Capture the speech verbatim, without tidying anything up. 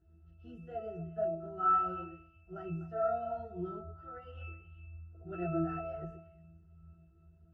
He said is the gly, glycerol locurate, whatever that is.